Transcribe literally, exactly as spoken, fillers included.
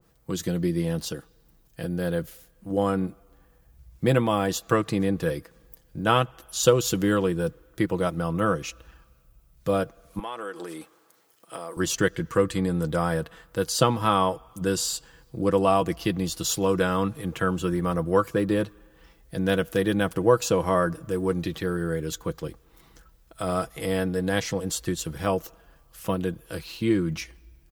was going to be the answer. And that if one minimized protein intake, not so severely that people got malnourished, but moderately uh, restricted protein in the diet, that somehow this would allow the kidneys to slow down in terms of the amount of work they did, and that if they didn't have to work so hard, they wouldn't deteriorate as quickly. Uh, and the National Institutes of Health funded a huge